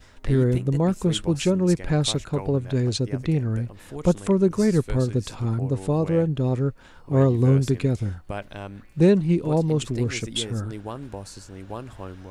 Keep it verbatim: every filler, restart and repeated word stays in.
period, the Marquess will generally pass a couple of days at the deanery, but for the greater part of the time the father and daughter are alone together. Then he almost worships her.